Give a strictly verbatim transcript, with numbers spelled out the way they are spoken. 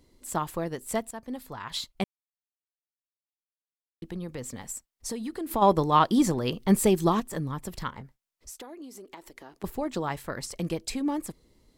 software that sets up in a flash and in your business, so you can follow the law easily and save lots and lots of time. Start using Ethoca before July first and get two months of